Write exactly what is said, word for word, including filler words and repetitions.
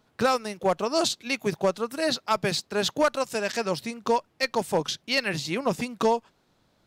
Cloudnine cuatro dos, Liquid cuatro tres, Apes tres cuatro, C D G dos cinco, EcoFox y Energy uno cinco,